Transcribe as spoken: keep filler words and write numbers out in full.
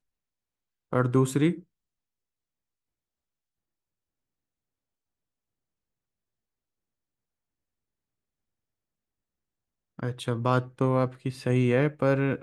और दूसरी? अच्छा, बात तो आपकी सही है, पर